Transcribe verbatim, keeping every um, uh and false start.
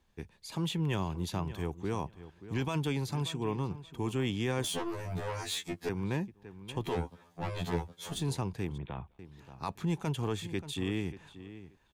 삼십 년 이상 되었고요. 일반적인 상식으로는 도저히 이해할 수 없는 걸 하시기 때문에 저도 언니도 소진 상태입니다. 아프니까 저러시겠지.